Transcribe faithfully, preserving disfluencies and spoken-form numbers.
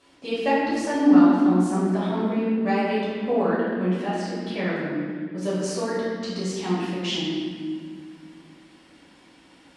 The effect of sudden wealth on some of the hungry, ragged horde who infested Caribou was of a sort to discount fiction.